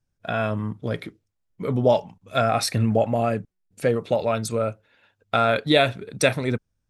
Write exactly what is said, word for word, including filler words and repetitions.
um, like what uh, asking what my favorite plot lines were. Uh, yeah, definitely the